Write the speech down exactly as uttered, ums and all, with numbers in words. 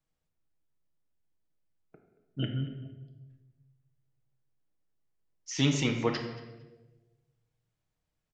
Uhum. Sim, sim, pode.